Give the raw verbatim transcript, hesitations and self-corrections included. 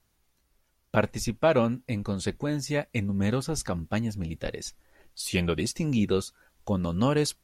Participaron en consecuencia en numerosas campañas militares, siendo distinguidos con honores